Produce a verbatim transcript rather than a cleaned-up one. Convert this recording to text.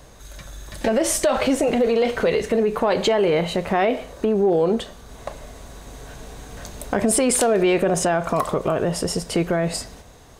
Now this stock isn't going to be liquid, it's going to be quite jellyish, okay? Be warned. I can see some of you are going to say, I can't cook like this, this is too gross.